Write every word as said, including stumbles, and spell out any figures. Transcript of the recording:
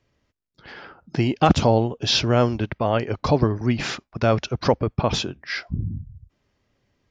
The atoll is surrounded by a coral reef without a proper passage.